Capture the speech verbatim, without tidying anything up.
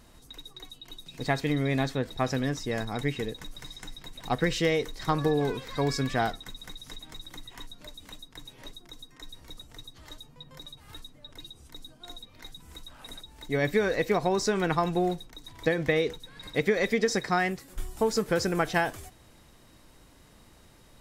The chat's been really nice for the past ten minutes. Yeah, I appreciate it. I appreciate humble, wholesome chat. Yo, if you're if you're wholesome and humble, don't bait. If you're if you're just a kind, wholesome person in my chat,